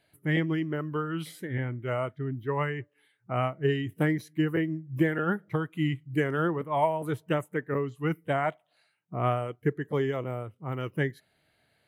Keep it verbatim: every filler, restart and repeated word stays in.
family members and uh, to enjoy uh, a Thanksgiving dinner, turkey dinner, with all the stuff that goes with that. Uh, typically on a on a Thanksgiving